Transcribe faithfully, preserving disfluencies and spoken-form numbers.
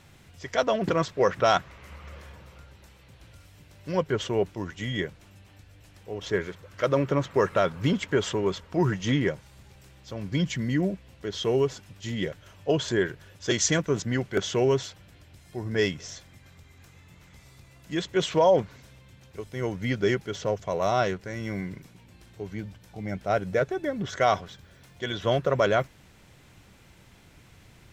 Se cada um transportar uma pessoa por dia, ou seja, cada um transportar vinte pessoas por dia, são vinte mil pessoas dia, ou seja, seiscentas mil pessoas por mês. E esse pessoal, eu tenho ouvido aí o pessoal falar, eu tenho ouvido comentário até dentro dos carros, que eles vão trabalhar